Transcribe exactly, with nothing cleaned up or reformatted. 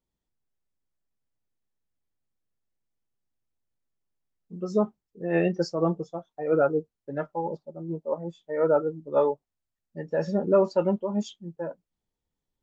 بالظبط. آه، انت استخدمته صح هيعود عليك بنفعه، استخدمته وحش هيعود عليك بضرره. انت اساسا لو استخدمته وحش انت